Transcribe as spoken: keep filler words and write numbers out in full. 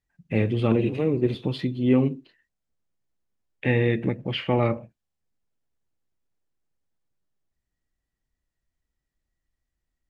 é, dos alemães, eles conseguiam, é, como é que eu posso falar?